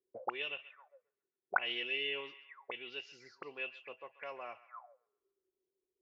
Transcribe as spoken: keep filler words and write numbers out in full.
capoeira, aí ele, ele usa esses instrumentos para tocar lá.